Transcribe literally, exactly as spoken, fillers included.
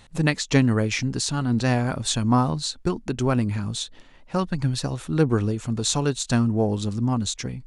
The next generation, the son and heir of Sir Miles, built the dwelling-house, helping himself liberally from the solid stone walls of the monastery.